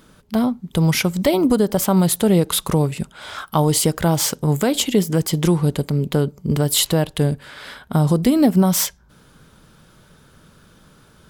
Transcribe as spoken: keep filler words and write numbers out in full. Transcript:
Да? Тому що вдень буде та сама історія, як з кров'ю. А ось якраз ввечері з двадцять другої до, там, до двадцять четвертої години в нас